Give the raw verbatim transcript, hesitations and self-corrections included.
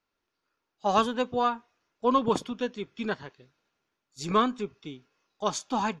সহজতে পোৱা কোনো বস্তুতে তৃপ্তি নাথাকে। যিমান তৃপ্তি কষ্টসাধ্য